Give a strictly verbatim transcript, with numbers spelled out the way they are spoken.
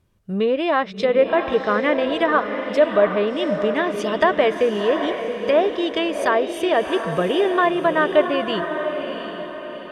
मेरे आश्चर्य का ठिकाना नहीं रहा जब बढ़ई ने बिना ज्यादा पैसे लिए ही तय की गई साइज से अधिक बड़ी अलमारी बनाकर दे दी।